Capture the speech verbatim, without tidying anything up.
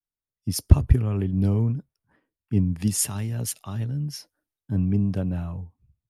is popularly known in Visayas Islands and Mindanao.